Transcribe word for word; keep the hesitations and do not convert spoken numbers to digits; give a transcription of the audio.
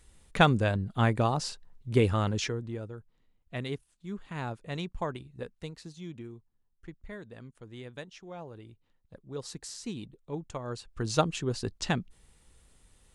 "Come then, Aigos," Gehan assured the other, "and if you have any party that thinks as you do, prepare them for the eventuality that will succeed Otar's presumptuous attempt